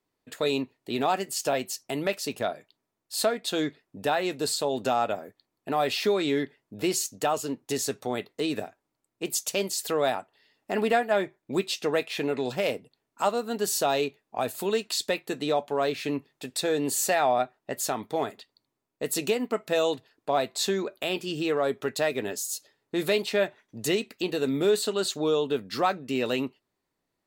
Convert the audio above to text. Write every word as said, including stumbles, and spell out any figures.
between the United States and Mexico. So too, Day of the Soldado, and I assure you, this doesn't disappoint either. It's tense throughout, and we don't know which direction it'll head, other than to say I fully expected the operation to turn sour at some point. It's again propelled by two anti-hero protagonists who venture deep into the merciless world of drug dealing